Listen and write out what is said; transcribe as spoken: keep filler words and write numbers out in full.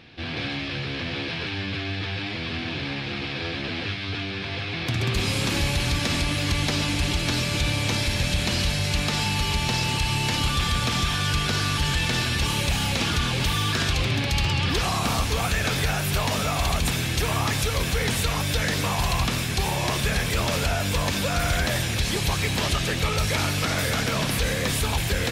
Take a look at me and you'll see something